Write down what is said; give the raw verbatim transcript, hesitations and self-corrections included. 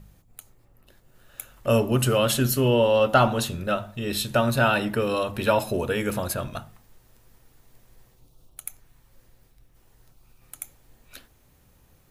呃，我主要是做大模型的，也是当下一个比较火的一个方向吧。